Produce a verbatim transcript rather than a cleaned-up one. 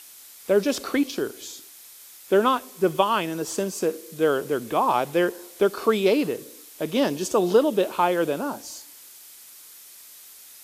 They're just creatures. They're not divine in the sense that they're, they're God. They're, they're created. Again, just a little bit higher than us.